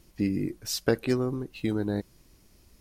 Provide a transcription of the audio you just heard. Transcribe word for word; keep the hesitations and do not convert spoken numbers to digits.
The Speculum Humanae